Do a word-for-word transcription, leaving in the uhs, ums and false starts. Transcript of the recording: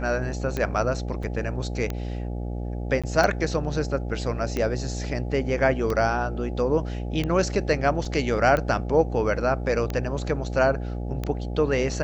en estas llamadas porque tenemos que pensar que somos estas personas, y a veces gente llega llorando y todo, y no es que tengamos que llorar tampoco, ¿verdad? Pero tenemos que mostrar un poquito de esa